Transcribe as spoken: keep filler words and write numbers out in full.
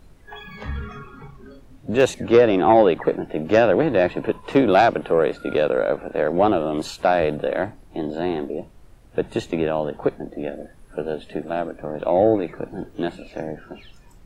just getting all the equipment together. We had to actually put two laboratories together over there. One of them stayed there in Zambia, but just to get all the equipment together for those two laboratories, all the equipment necessary for